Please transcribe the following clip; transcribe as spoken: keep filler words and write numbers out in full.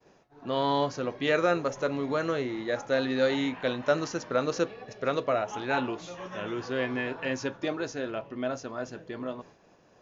No se lo pierdan, va a estar muy bueno y ya está el video ahí calentándose, esperándose, esperando para salir a luz. A luz en, en septiembre, es la primera semana de septiembre, ¿no?